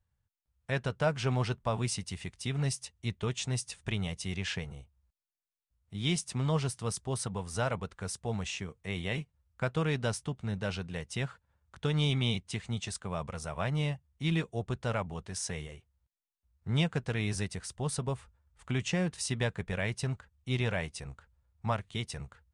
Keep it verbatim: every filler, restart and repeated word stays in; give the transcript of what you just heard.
Это также может повысить эффективность и точность в принятии решений. Есть множество способов заработка с помощью эй ай, которые доступны даже для тех, кто не имеет технического образования или опыта работы с эй ай. Некоторые из этих способов включают в себя копирайтинг и рерайтинг, маркетинг,